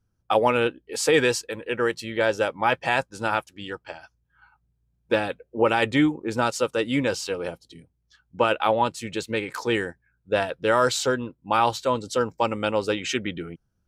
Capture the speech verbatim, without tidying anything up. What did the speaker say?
I want to say this and iterate to you guys that my path does not have to be your path. That what I do is not stuff that you necessarily have to do. But I want to just make it clear that there are certain milestones and certain fundamentals that you should be doing.